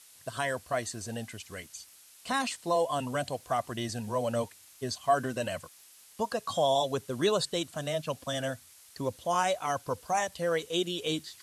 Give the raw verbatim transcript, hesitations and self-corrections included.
the higher prices and interest rates. Cash flow on rental properties in Roanoke is harder than ever. Book a call with the Real Estate Financial Planner to apply our proprietary eighty-eight